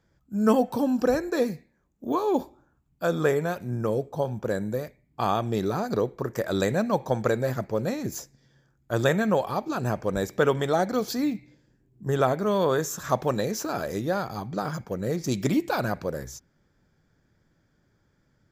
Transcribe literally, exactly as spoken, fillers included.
No comprende. Wow. Elena no comprende a Milagro porque Elena no comprende japonés. Elena no habla en japonés, pero Milagro sí. Milagro es japonesa. Ella habla japonés y grita en japonés.